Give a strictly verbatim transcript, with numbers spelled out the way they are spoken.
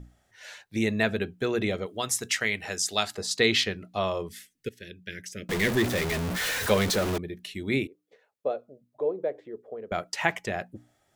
the inevitability of it once the train has left the station of the Fed backstopping everything and going to unlimited Q E. But going back to your point about tech debt,